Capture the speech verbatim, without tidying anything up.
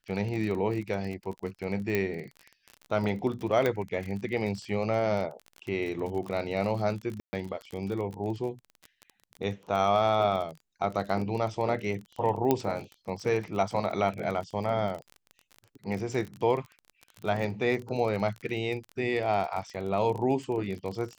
cuestiones ideológicas y por cuestiones de también culturales, porque hay gente que menciona que los ucranianos antes de la invasión de los rusos estaba atacando una zona que es prorrusa. Entonces, la zona, la, la zona, en ese sector, la gente es como de más creyente a- hacia el lado ruso y entonces